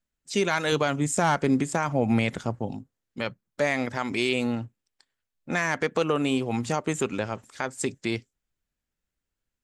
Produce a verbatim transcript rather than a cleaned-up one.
ชื่อร้านเออร์บานพิซซ่าเป็นพิซซ่าโฮมเมดครับผมแบบแป้งทำเองหน้าเปปเปอโรนีผมชอบที่สุดเลยครับคลาสสิกดี